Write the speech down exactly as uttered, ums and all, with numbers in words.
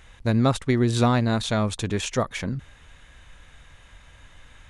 Then must we resign ourselves to destruction?